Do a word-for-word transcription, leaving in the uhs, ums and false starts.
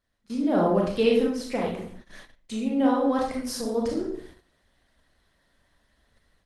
Do you know what gave him strength? Do you know what consoled him?